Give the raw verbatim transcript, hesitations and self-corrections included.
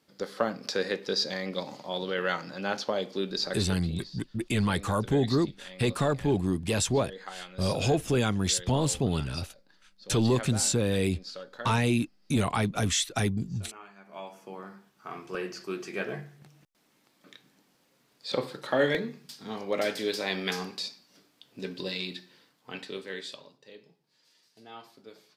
the front to hit this angle all the way around, and that's why I glued this extra piece. In my carpool group, hey, carpool group, guess what? Uh, hopefully I'm responsible enough to look and say, I, you know, I, I, I. So now I have all four um, blades glued together. So for carving, uh, what I do is I mount the blade onto a very solid table. And now for the